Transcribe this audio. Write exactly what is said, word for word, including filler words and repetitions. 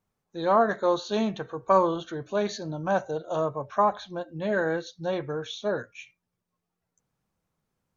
The article seemed to propose replacing the method of approximate nearest neighbor search.